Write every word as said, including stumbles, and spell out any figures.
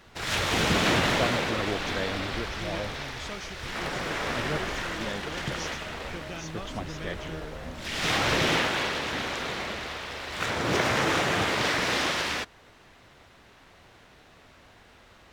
So I'm not going to walk today, I'm going to do it tomorrow. Yeah, just switch my schedule.